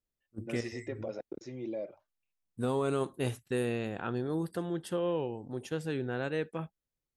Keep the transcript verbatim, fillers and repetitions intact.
No sé si te Que, pasa algo similar. no, bueno, este, a mí me gusta mucho, mucho desayunar arepas,